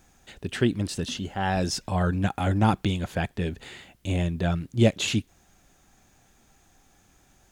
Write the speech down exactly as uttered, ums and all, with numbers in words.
The treatments that she has are not, are not being effective, and um, yet she